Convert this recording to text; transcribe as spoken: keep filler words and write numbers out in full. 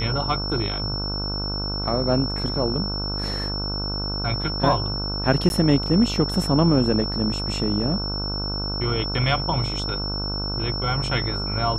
Ya da haktır yani. Abi ben kırk aldım. Sen kırk mı Her, aldın? Herkese mi eklemiş yoksa sana mı özel eklemiş bir şey ya? Yo, ekleme yapmamış işte. Direkt vermiş herkese. Ne aldın?